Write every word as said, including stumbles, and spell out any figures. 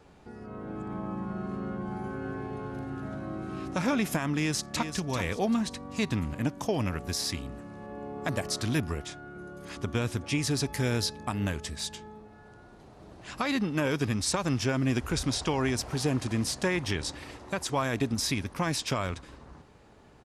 The Holy Family is tucked away, almost hidden in a corner of this scene. And that's deliberate. The birth of Jesus occurs unnoticed. I didn't know that in southern Germany the Christmas story is presented in stages. That's why I didn't see the Christ child.